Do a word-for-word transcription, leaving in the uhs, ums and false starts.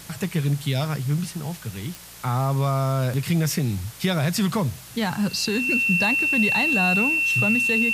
Dachdeckerin Chiara. Ich bin ein bisschen aufgeregt, aber wir kriegen das hin. Chiara, herzlich willkommen. Ja, schön. Danke für die Einladung. Ich freue mich sehr, hier